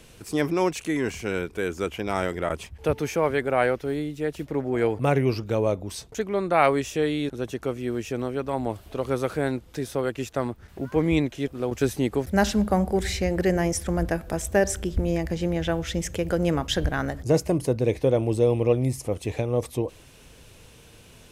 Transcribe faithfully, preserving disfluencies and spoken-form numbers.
Nie wnuczki już też zaczynają grać. Tatusiowie grają, to i dzieci próbują. Mariusz Gałagus. Przyglądały się i zaciekawiły się, no wiadomo, trochę zachęty, są jakieś tam upominki dla uczestników. W naszym konkursie gry na instrumentach pasterskich imienia Kazimierza Uszyńskiego nie ma przegranych. Zastępca dyrektora Muzeum Rolnictwa w Ciechanowcu